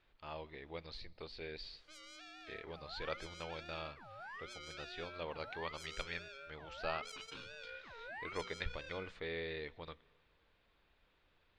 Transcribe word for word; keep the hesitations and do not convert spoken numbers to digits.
Ah, ok, bueno, sí, entonces, eh, bueno, Cerati es una buena recomendación. La verdad que, bueno, a mí también me gusta el rock en español. Fue, bueno,